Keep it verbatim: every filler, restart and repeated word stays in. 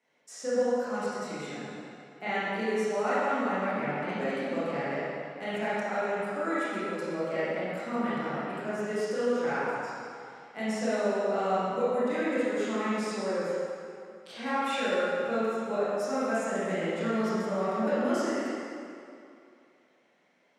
Civil Constitution. And it is live online right now. Anybody can look at it. And in fact, I would encourage people to look at it and comment on it because it is still a draft. And so um, what we're doing is we're trying to sort of capture both what some of us that have been in journalism for a long time, but mostly